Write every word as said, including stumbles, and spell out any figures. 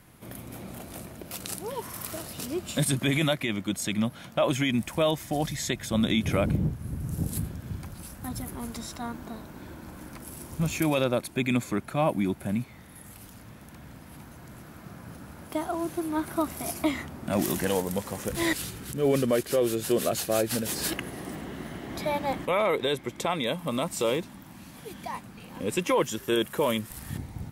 Oh, that's huge. It's a big one, that gave a good signal. That was reading twelve forty-six on the E-track. I don't understand that. I'm not sure whether that's big enough for a cartwheel, Penny. Get all the muck off it. I will get all the muck off it. No wonder my trousers don't last five minutes. Turn it. Oh, there's Britannia on that side. Britannia. It's a George the Third coin.